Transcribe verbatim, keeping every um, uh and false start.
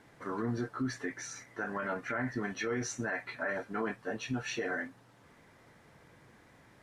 For room's acoustics, then when I'm trying to enjoy a snack I have no intention of sharing.